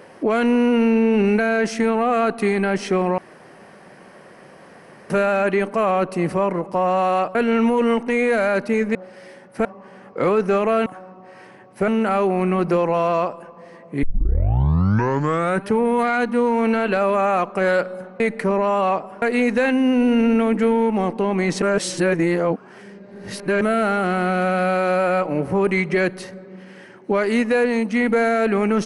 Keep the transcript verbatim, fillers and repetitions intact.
والناشرات نشرا فارقات فرقا الملقيات عذرا فن أو نذرا وما توعدون لواقع ذكرا فإذا النجوم طمست السماء فرجت وإذا الجبال نسفت